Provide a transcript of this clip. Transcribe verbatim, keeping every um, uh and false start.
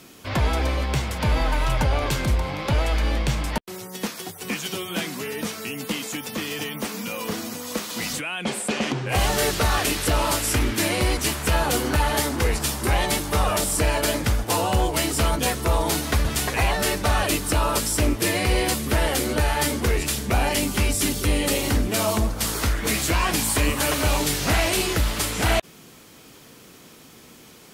Digital language, in case you didn't know, we trying to say everybody talks in digital language, twenty-four seven, always on their phone. Everybody talks in different language, but in case you didn't know, we trying to say hello. Hey, hey.